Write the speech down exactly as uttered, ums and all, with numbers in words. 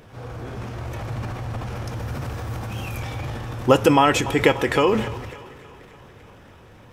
Let the monitor pick up the code.